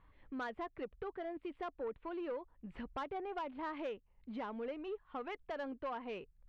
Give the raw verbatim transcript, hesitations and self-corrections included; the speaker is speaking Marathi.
माझा क्रिप्टोकरन्सीचा पोर्टफोलिओ झपाट्याने वाढला आहे, ज्यामुळे मी हवेत तरंगतो आहे.